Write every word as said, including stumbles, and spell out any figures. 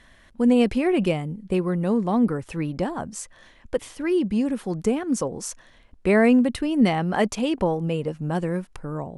When they appeared again, they were no longer three doves, but three beautiful damsels, bearing between them a table made of mother of pearl.